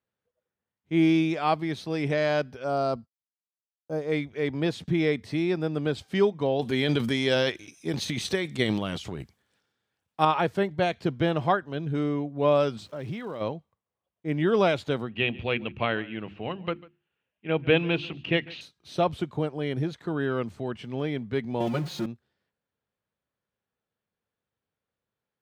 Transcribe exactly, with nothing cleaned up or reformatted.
He obviously had uh, a, a missed P A T and then the missed field goal at the end of the uh, N C State game last week. Uh, I think back to Ben Hartman, who was a hero in your last ever game played in the Pirate uniform. But, you know, Ben missed some kicks subsequently in his career, unfortunately, in big moments. And